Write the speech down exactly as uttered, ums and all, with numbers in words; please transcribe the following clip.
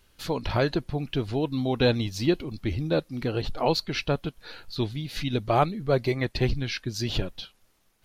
Bahnhöfe und Haltepunkte wurden modernisiert und behindertengerecht ausgestattet sowie viele Bahnübergänge technisch gesichert.